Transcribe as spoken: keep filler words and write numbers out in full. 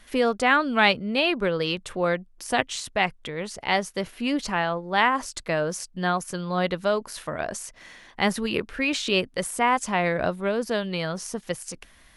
feel downright neighborly toward such specters as the futile last ghost Nelson Lloyd evokes for us, as we appreciate the satire of Rose O'Neill's sophistication.